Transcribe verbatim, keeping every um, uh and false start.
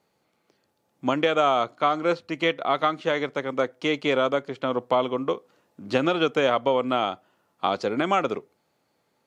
ಮಂಡ್ಯದ Congress ticket ಆಕಾಂಕ್ಷಿಯಾಗಿರ್ತಕ್ಕಂಥ K K Radhakrishna ಅವರು ಪಾಲ್ಗೊಂಡು ಜನರ ಜೊತೆ ಹಬ್ಬವನ್ನು ಆಚರಣೆ ಮಾಡಿದರು.